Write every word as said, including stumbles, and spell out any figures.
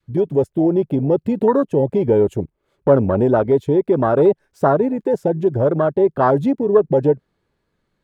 વિદ્યુત વસ્તુઓની કિંમતથી થોડો ચોંકી ગયો છું, પણ મને લાગે છે કે મારે સારી રીતે સજ્જ ઘર માટે કાળજીપૂર્વક બજેટ